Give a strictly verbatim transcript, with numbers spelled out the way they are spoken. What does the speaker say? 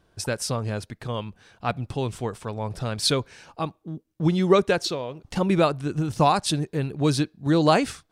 That song has become, I've been pulling for it for a long time. So um, when you wrote that song, tell me about the, the thoughts, and, and was it real life?